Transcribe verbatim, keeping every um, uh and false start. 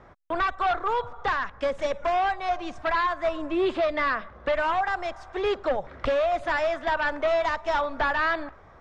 Una corrupta que se pone disfraz de indígena. Pero ahora me explico que esa es la bandera que ahondarán